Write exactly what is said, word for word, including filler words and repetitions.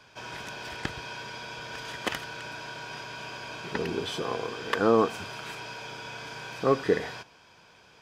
Run this all out. Okay.